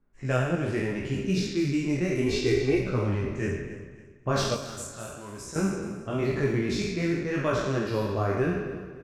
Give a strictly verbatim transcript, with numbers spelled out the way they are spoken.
Silahlar üzerindeki işbirliğini de genişletmeyi kabul etti. Başbakan Scott Morrison, Amerika Birleşik Devletleri Başkanı Joe Biden,